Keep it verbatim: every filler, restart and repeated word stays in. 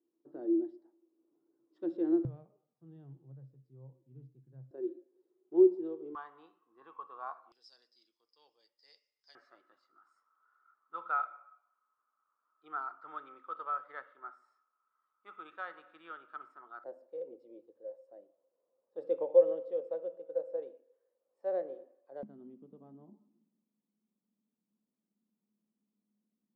多々ありました。しかしあなたはそのような私たちを許してくださり、もう一度御前に出ることが許されていることを覚えて感謝いたします。どうか今共に御言葉を開きます。よく理解できるように神様が助け導いてください。そして心の内を探ってくださり、さらにあなたの御言葉の